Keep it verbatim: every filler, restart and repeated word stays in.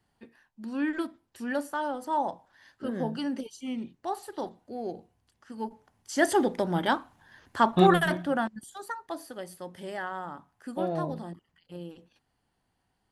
물로 둘러싸여서 그리고 응, 거기는 대신 버스도 없고 그거 지하철도 없단 말이야. 응, 바포레토라는 수상 버스가 있어. 배야. 그걸 타고 어. 다녀야 돼.